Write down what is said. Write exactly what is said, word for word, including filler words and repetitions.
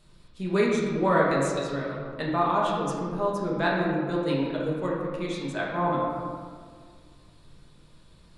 He waged war against Israel, and Baasha was compelled to abandon the building of the fortifications at Ramah.